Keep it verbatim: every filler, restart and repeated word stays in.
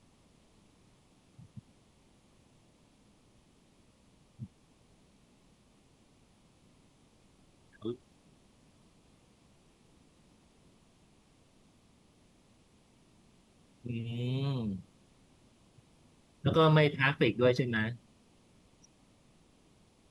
อืมแล้วก็ไม่ทราฟิกด้วยใช่ไหม